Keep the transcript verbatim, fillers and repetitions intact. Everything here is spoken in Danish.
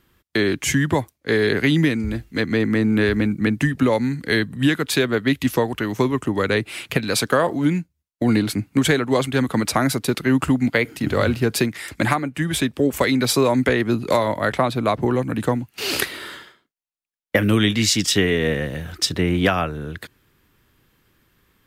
øh, typer, øh, rigmændene med, med, med, med, med, med en dyb lomme, øh, virker til at være vigtige for at kunne drive fodboldklubber i dag. Kan det lade sig gøre uden Ole Nielsen? Nu taler du også om det her med kompetencer til at drive klubben rigtigt og alle de her ting. Men har man dybest set brug for en, der sidder om bagved og, og er klar til at lappe huller, når de kommer? Jamen, nu vil jeg lige sige til, til det, Jarl